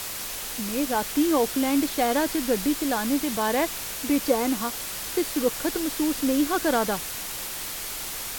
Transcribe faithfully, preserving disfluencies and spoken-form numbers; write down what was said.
में रातीं ओकलैंड शैह्‌रा च गड्डी चलाने दे बारै बेचैन हा ते सुरक्खत मसूस नेईं हा करा दा।